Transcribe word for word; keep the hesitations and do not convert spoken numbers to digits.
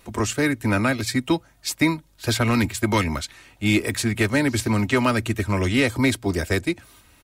που προσφέρει την ανάλυση του στην Θεσσαλονίκη, στην πόλη μας. Η εξειδικευμένη επιστημονική ομάδα και η τεχνολογία εχμής που διαθέτει